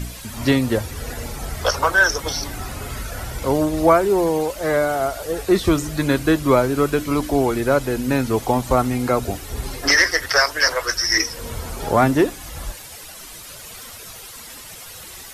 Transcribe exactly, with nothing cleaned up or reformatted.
Jinja. Waliwo issues dino eddwaliro de tuli kuwulira de nenzo confirmingako. Nyereke bitambula nga bwe tiri. Wanje?